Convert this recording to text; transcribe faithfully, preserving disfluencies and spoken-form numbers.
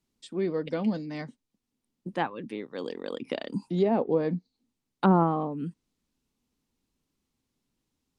we were going there. That would be really, really good. Yeah, it would. Um,